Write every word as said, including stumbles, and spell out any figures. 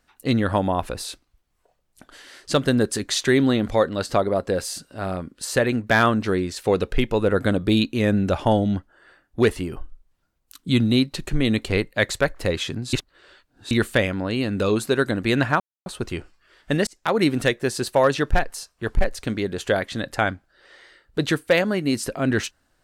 in your home office. Something that's extremely important, let's talk about this, um, setting boundaries for the people that are going to be in the home with you. You need to communicate expectations to your family and those that are going to be in the house with you. And this, I would even take this as far as your pets. Your pets can be a distraction at times. But your family needs to understand